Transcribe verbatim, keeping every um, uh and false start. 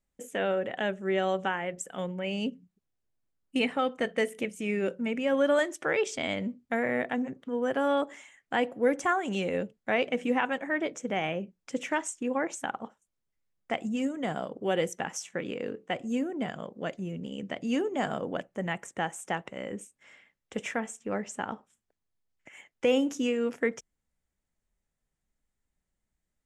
episode of Real Vibes Only. We hope that this gives you maybe a little inspiration or a little, like we're telling you, right? If you haven't heard it today, to trust yourself, that you know what is best for you, that you know what you need, that you know what the next best step is, to trust yourself. Thank you for